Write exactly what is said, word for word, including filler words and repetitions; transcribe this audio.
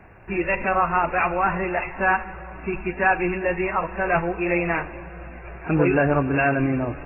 ذكرها بعض أهل الأحساء في كتابه الذي أرسله إلينا. الحمد لله رب العالمين.